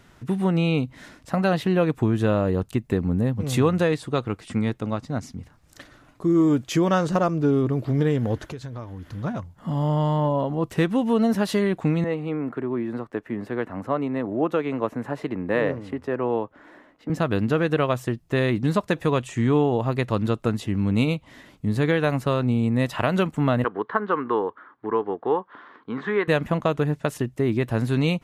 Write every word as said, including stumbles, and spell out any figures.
이 부분이 상당한 실력의 보유자였기 때문에 뭐 지원자의 수가 그렇게 중요했던 것 같지는 않습니다. 그 지원한 사람들은 국민의힘 어떻게 생각하고 있던가요? 어, 뭐 대부분은 사실 국민의힘 그리고 이준석 대표, 윤석열 당선인의 우호적인 것은 사실인데 음. 실제로 심사 면접에 들어갔을 때 이준석 대표가 주요하게 던졌던 질문이 윤석열 당선인의 잘한 점뿐만 아니라 못한 점도 물어보고 인수위에 대한 평가도 해봤을 때 이게 단순히